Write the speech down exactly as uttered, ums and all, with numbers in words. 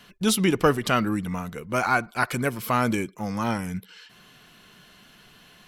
this would be the perfect time to read the manga, but I, I could never find it online.